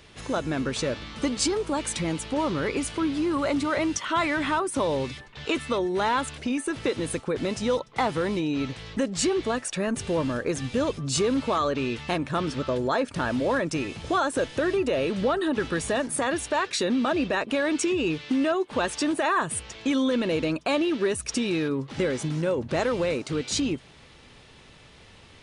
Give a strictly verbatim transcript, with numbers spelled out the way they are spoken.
Club membership. The GymFlex Transformer is for you and your entire household. It's the last piece of fitness equipment you'll ever need. The GymFlex Transformer is built gym quality and comes with a lifetime warranty, plus a thirty day, one hundred percent satisfaction money-back guarantee. No questions asked, eliminating any risk to you. There is no better way to achieve